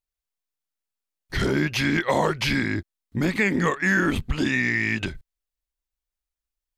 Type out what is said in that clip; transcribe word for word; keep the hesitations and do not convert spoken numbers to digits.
K G R G, making your ears bleed.